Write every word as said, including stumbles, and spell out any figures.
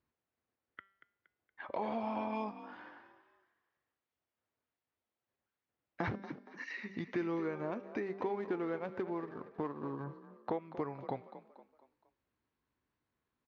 ¡Oh! Y te lo ganaste. ¿Cómo? Y te lo ganaste por, por, ¿cómo? Por un, con-